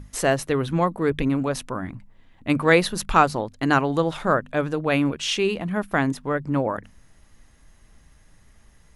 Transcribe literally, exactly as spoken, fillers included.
says there was more grouping and whispering, and Grace was puzzled and not a little hurt over the way in which she and her friends were ignored.